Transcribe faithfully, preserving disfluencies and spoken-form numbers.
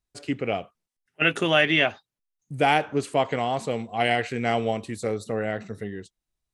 Keep it up. What a cool idea. That was fucking awesome. I actually now want two South Story action figures.